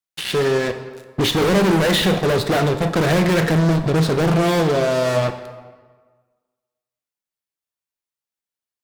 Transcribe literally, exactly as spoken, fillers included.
مش مش لغرض المعيشه وخلاص، لا انا بفكر اهاجر اكمل دراسه بره و